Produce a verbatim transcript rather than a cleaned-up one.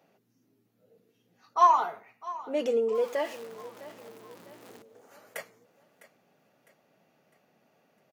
R. Beginning letter.